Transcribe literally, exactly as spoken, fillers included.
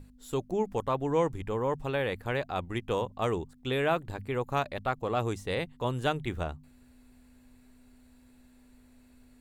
চকুৰ পতাবোৰৰ ভিতৰৰ ফালে ৰেখাৰে আবৃত আৰু স্ক্লেৰাক ঢাকি ৰখা এটা কলা হৈছে কনজাংটিভা।